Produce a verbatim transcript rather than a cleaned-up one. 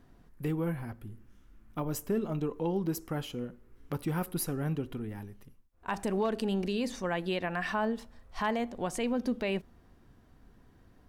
They were happy. I was still under all this pressure, but you have to surrender to reality. After working in Greece for a year and a half, Khaled was able to pay